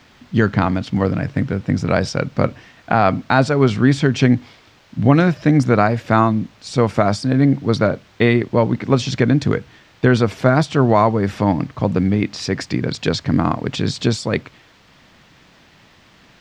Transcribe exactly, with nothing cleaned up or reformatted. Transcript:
your comments more than I think the things that I said. But um, as I was researching, one of the things that I found so fascinating was that a well, we could, let's just get into it. There's a faster Huawei phone called the Mate sixty that's just come out, which is just like